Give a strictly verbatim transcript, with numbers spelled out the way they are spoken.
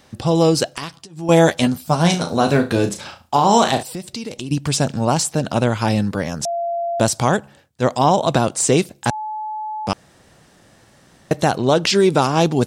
polos, activewear, and fine leather goods, all at fifty to eighty percent less than other high-end brands. Best part? They're all about safe. Get that luxury vibe